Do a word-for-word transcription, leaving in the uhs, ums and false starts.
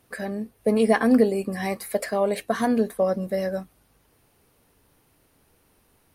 können, wenn ihre Angelegenheit vertraulich behandelt worden wäre.